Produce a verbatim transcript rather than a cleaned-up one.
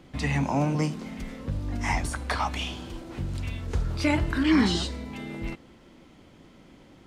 To him only as Cubby. Jet, I don't know.